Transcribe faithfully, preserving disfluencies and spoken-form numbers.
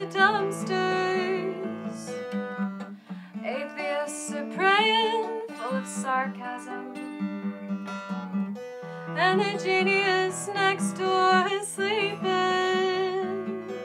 dumpsters. Atheists are praying, full of sarcasm, and the genius next door is sleeping.